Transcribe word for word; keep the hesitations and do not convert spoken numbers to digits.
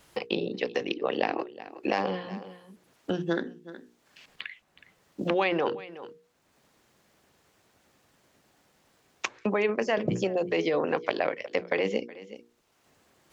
y yo te digo la... la, la uh-huh. Bueno, voy a empezar diciéndote yo una palabra, ¿te parece?